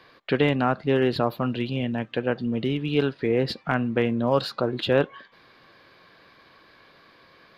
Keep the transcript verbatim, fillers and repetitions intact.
Today, North Lear is often reenacted at medieval fairs and by Norse culture.